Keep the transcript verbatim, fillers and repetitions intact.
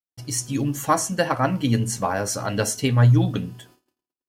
ist die umfassende Herangehensweise an das Thema Jugend.